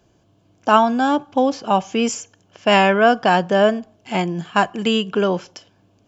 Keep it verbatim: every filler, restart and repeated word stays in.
Towner Post Office Farrer Garden and Hartley